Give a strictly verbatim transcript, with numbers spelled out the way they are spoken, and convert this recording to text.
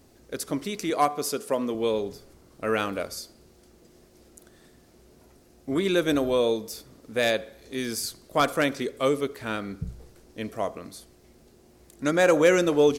It's completely opposite from the world around us. We live in a world that is, quite frankly, overcome in problems. No matter where in the world